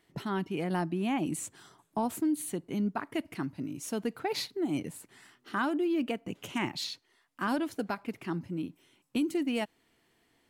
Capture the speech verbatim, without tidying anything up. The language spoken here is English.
party L I B As often sit in bucket companies. So the question is, how do you get the cash out of the bucket company into the